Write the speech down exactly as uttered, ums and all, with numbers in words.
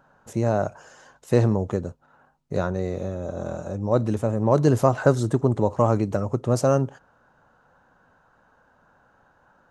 فيها فهم وكده. يعني آه، المواد اللي فيها المواد اللي فيها الحفظ دي كنت بكرهها جدا. انا كنت مثلا